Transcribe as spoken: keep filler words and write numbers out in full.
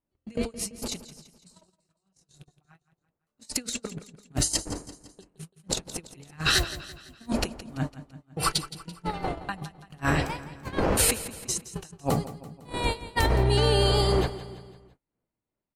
Deposite os teus problemas. Levante o teu olhar. Não tem tema, porque aguardar. Felicidade.